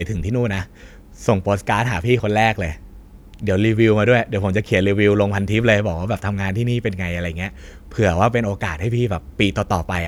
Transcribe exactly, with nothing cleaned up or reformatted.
ถึงที่นู่นนะส่งโปสการ์ดหาพี่คนแรกเลยเดี๋ยวรีวิวมาด้วยเดี๋ยวผมจะเขียนรีวิวลงพันทิปเลยบอกว่าแบบทำงานที่นี่เป็นไงอะไรเงี้ยเผื่อว่าเป็นโอกาสให้พี่แบบปีต่อๆไป